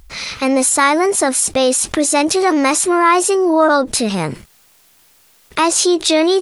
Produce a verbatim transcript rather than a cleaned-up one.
and the silence of space presented a mesmerizing world to him. As he journeyed